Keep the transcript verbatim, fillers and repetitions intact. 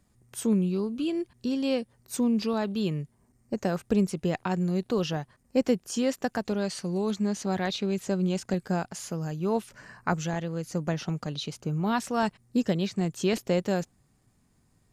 цуньюбин или цунжуабин. Это, в принципе, одно и то же. Это тесто, которое сложно сворачивается в несколько слоев, обжаривается в большом количестве масла. И, конечно, тесто — это